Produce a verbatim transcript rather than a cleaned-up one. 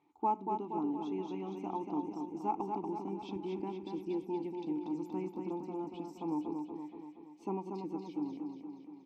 Kład budowlany, przejeżdżający autobus. Za autobusem przebiega przez jezdnię dziewczynka. Zostaje potrącona przez samochód. Samochód się zatrzymuje.